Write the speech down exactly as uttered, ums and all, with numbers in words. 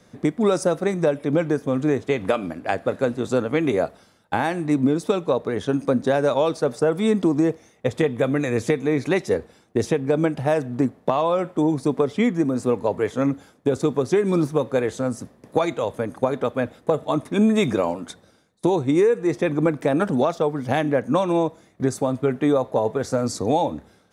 People are suffering, the ultimate responsibility is the state government as per Constitution of India. And the municipal corporation, panchayat are all subservient to the state government and the state legislature. The state government has the power to supersede the municipal corporation. They supersede municipal corporations quite often, quite often, for on flimsy grounds. So here the state government cannot wash out its hand that no, no, responsibility of corporations so on.